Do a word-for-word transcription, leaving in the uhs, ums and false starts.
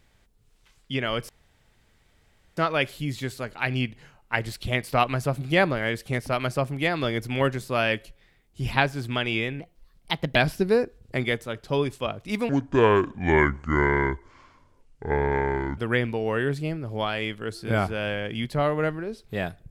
you know, it's not like he's just like, I need, I just can't stop myself from gambling. I just can't stop myself from gambling. It's more just like he has his money in at the best of it and gets like totally fucked. Even with that, like, uh, uh, the Rainbow Warriors game, the Hawaii versus yeah. uh, Utah or whatever it is. Yeah.